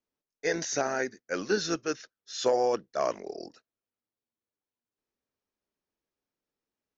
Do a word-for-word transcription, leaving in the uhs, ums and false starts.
Inside, Elizabeth saw Donald.